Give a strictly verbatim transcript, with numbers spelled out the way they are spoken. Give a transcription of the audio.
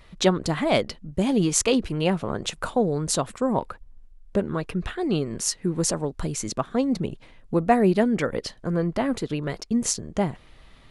jumped ahead, barely escaping the avalanche of coal and soft rock. But my companions, who were several paces behind me, were buried under it and undoubtedly met instant death.